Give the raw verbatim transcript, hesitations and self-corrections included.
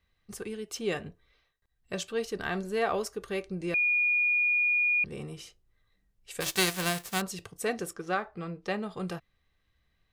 zu irritieren. Er spricht in einem sehr ausgeprägten Dialekt wenig. Ich verstehe vielleicht zwanzig Prozent des Gesagten und dennoch unter